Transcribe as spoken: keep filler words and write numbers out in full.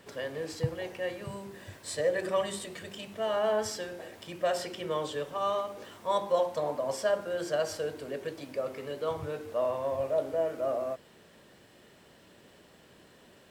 Traîne sur les cailloux, c'est le grand lustre qui passe, qui passe et qui mangera, emportant dans sa besace tous les petits gars qui ne dorment pas. La la la.